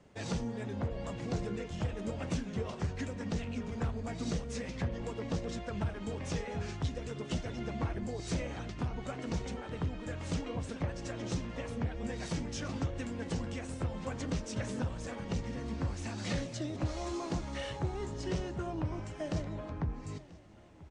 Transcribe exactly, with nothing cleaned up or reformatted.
눈에는 너만 보여 내 귀에는 너만 들려 그런데 내 입은 아무 말도 못해 그리워도 보고 싶단 말을 못해 기다려도 기다린단 말을 못해 바보 같은 멍청한 내 욕을 해도 소용없어가지 자존심이 대성하고 내가 숨쳐 너 때문에 돌겠어 완전 미치겠어 사랑이 그래도 널 사랑해 알지도 못해 잊지도 못해